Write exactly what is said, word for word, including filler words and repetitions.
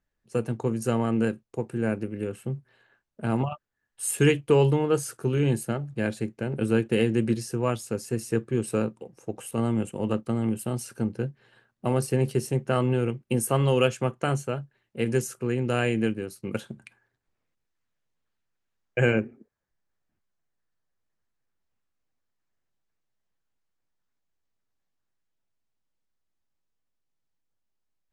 Zaten Covid zamanında popülerdi biliyorsun. E, Ama sürekli olduğunda da sıkılıyor insan gerçekten. Özellikle evde birisi varsa, ses yapıyorsa, fokuslanamıyorsan, odaklanamıyorsan sıkıntı. Ama seni kesinlikle anlıyorum. İnsanla uğraşmaktansa evde sıkılayım daha iyidir diyorsundur. Evet.